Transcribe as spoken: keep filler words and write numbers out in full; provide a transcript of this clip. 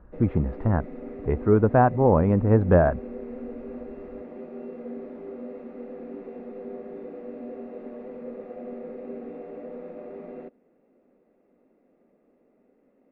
Reaching his tent, they threw the fat boy into his bed.